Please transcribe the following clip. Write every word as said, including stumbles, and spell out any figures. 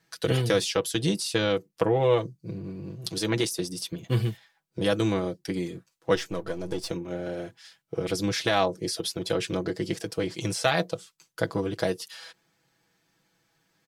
который mm-hmm. хотелось еще обсудить, про взаимодействие с детьми. Mm-hmm. Я думаю, ты очень много над этим э, размышлял, и, собственно, у тебя очень много каких-то твоих инсайтов, как вовлекать